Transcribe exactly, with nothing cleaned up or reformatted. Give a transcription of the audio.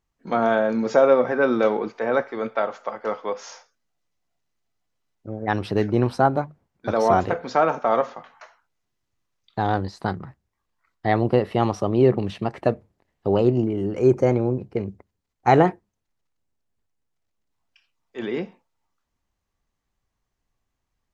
ما المساعدة الوحيدة اللي لو قلتها لك يبقى انت عرفتها كده خلاص. يعني مش هتديني مساعدة؟ لو أقصى عرفتك عليك. مساعدة هتعرفها. تمام، استنى. هي ممكن يبقى فيها مسامير ومش مكتب. هو ايه اللي ايه تاني ممكن؟ آلة. الايه؟